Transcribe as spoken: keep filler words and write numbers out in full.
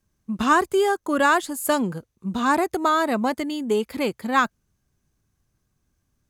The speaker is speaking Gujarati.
ભારતીય કુરાશ સંઘ ભારતમાં રમતની દેખરેખ રાખે